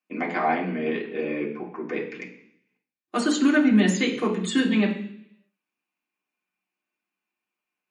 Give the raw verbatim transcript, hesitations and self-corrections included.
end man kan regne med øh, på global plan. Og så slutter vi med at se på betydningen af